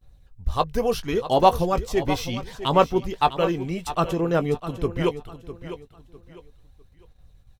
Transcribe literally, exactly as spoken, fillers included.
ভাবতে বসলে অবাক হওয়ার চেয়ে বেশি আমার প্রতি আপনার এই নীচ আচরণে আমি অত্যন্ত বিরক্ত।